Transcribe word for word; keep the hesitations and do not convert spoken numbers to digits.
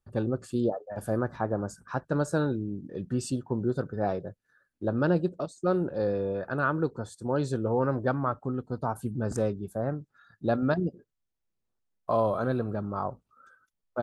اكلمك فيه يعني افهمك حاجه، مثلا حتى مثلا ال- البي سي الكمبيوتر بتاعي ده، لما انا جيت اصلا آه، انا عامله كاستمايز، اللي هو انا مجمع كل قطعه فيه بمزاجي، فاهم؟ لما أنا- اه انا اللي مجمعه.